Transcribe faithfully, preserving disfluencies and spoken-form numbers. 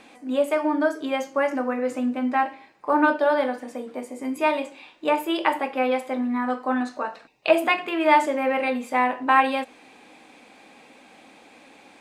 diez segundos y después lo vuelves a intentar con otro de los aceites esenciales y así hasta que hayas terminado con los cuatro. Esta actividad se debe realizar varias